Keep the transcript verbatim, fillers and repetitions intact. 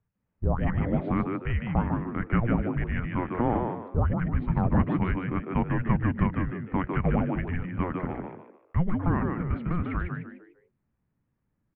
You can also visit me at ghetto media dot com. You can visit our website at w w w dot ghetto media dot com. No one crime in this ministry.